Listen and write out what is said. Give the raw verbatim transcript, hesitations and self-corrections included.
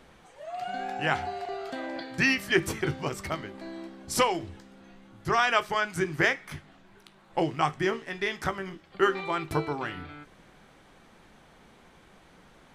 Yeah. Deflated was coming. So, dried up ones in Vec. Oh, knock them. And then coming irgendwann Purple Rain.